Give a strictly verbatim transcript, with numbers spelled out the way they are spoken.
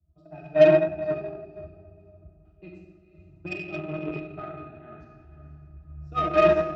It's very comfortable. So